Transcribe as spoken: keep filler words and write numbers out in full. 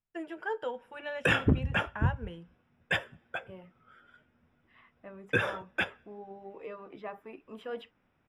de um cantor. Fui na Alexandre Pires, amei. É. É muito bom. O, eu já fui em show de